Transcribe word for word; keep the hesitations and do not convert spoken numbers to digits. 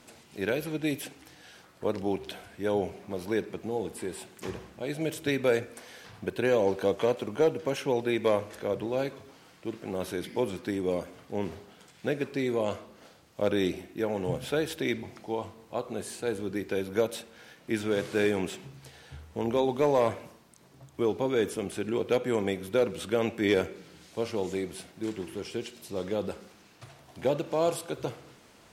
ir aizvadīts, varbūt jau mazliet pat nolicies ir aizmirstībai, bet reāli kā katru gadu pašvaldībā kādu laiku turpināsies pozitīvā un negatīvā arī jauno saistību, ko atnesis aizvadītais gads izvērtējums. Un galu galā vēl paveicams ir ļoti apjomīgs darbs gan pie pašvaldības divtūkstoš sešpadsmitā gada gada pārskata,